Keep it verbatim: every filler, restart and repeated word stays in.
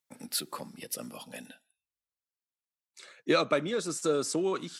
zu kommen jetzt am Wochenende? Ja, bei mir ist es äh, so, ich